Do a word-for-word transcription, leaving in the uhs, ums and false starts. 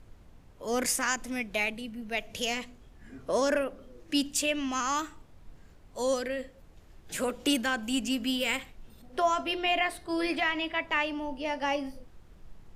और साथ में डैडी भी बैठे हैं और पीछे माँ और छोटी दादी जी भी है। तो अभी मेरा स्कूल जाने का टाइम हो गया गाइस।